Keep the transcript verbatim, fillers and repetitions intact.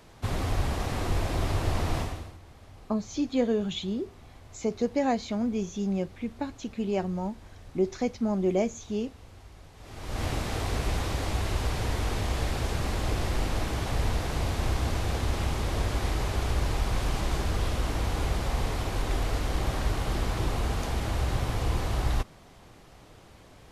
En sidérurgie, cette opération désigne plus particulièrement le traitement de l'acier